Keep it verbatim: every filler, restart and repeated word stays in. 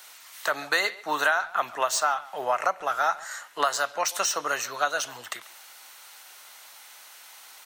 També podrà emplaçar o arreplegar les apostes sobre jugades múltiples.